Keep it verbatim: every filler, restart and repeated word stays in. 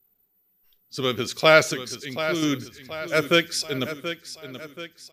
Some of his classics, Some of his include classics, Ethics and the Ethics and the Ethics.